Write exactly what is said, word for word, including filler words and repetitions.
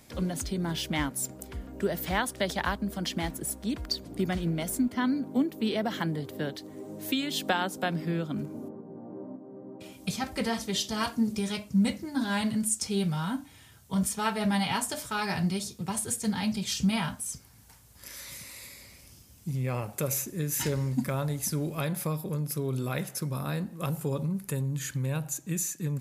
um das Thema Schmerz. Du erfährst, welche Arten von Schmerz es gibt, wie man ihn messen kann und wie er behandelt wird. Viel Spaß beim Hören. Ich habe gedacht, wir starten direkt mitten rein ins Thema. Und zwar wäre meine erste Frage an dich, was ist denn eigentlich Schmerz? Ja, das ist ähm, gar nicht so einfach und so leicht zu beantworten, denn Schmerz ist im